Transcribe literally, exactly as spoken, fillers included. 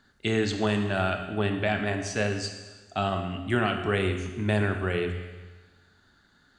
is when uh, when Batman says, um, "You're not brave, men are brave."